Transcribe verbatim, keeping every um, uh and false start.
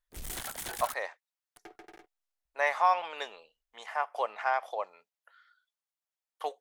โอเคในห้องหนึ่งมีห้าคนห้าคนทุก